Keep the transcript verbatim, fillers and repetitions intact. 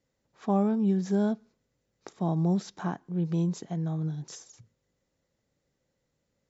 forum users for most part remains anonymous